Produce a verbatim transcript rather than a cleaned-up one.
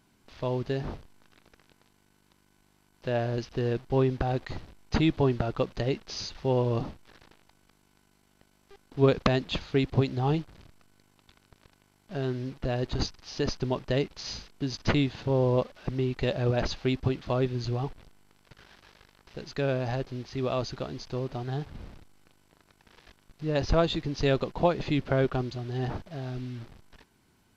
folder. There's the Boinbag, two Boinbag updates for Workbench three point nine, and they're just system updates. There's two for Amiga O S three point five as well. Let's go ahead and see what else I've got installed on here. Yeah, so as you can see, I've got quite a few programs on here. Um,